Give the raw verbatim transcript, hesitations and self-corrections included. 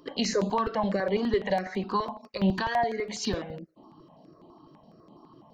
y soporta un carril de tráfico en cada dirección.